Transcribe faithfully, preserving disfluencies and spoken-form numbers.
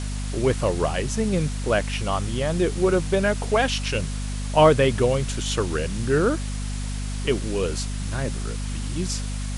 With a rising inflection on the end, it would have been a question. Are they going to surrender? It was neither of these.